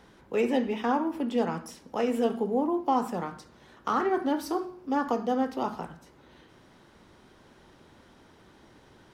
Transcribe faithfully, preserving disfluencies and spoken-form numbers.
وإذا البحار فجرت وإذا القبور بعثرت. علمت نفس ما قدمت وأخرت.